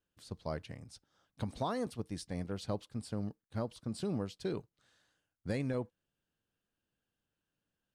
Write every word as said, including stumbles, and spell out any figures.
supply chains. Compliance with these standards helps consumer helps consumers too. They know